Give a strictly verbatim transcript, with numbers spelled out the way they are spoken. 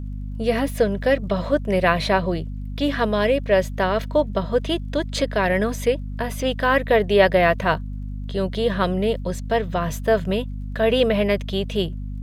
यह सुनकर बहुत निराशा हुई कि हमारे प्रस्ताव को बहुत ही तुच्छ कारणों से अस्वीकार कर दिया गया था, क्योंकि हमने उस पर वास्तव में कड़ी मेहनत की थी।